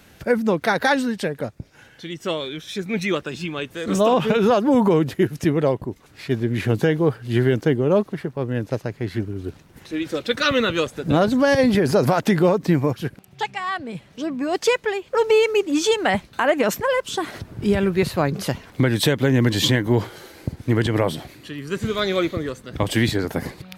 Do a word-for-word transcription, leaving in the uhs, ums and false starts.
Pewno, ka- każdy czeka. Czyli co, już się znudziła ta zima i te roztopy? No, za długo w tym roku. siedemdziesiątego dziewiątego roku się pamięta, takie zimy były. Czyli co, czekamy na wiosnę? No będzie, za dwa tygodnie może. Czekamy, żeby było cieplej. Lubimy zimę, ale wiosna lepsza. Ja lubię słońce. Będzie cieplej, nie będzie śniegu, nie będzie mrozu. Czyli zdecydowanie woli pan wiosnę? Oczywiście, że tak.